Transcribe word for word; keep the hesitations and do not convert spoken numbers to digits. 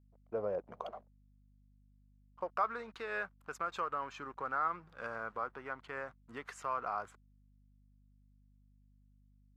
روایت میکنم. خب قبل اینکه قسمت چهاردهم شروع کنم باید بگم که یک سال از